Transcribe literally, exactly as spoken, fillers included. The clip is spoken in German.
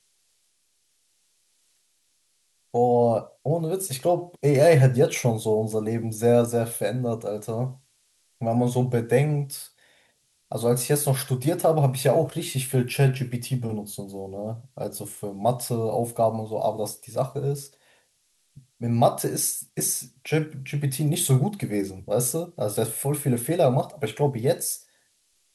Boah, ohne Witz, ich glaube, A I hat jetzt schon so unser Leben sehr, sehr verändert, Alter. Wenn man so bedenkt, also als ich jetzt noch studiert habe, habe ich ja auch richtig viel ChatGPT benutzt und so, ne? Also für Mathe-Aufgaben und so, aber das die Sache ist, in Mathe ist, ist ChatGPT nicht so gut gewesen, weißt du? Also er hat voll viele Fehler gemacht, aber ich glaube jetzt.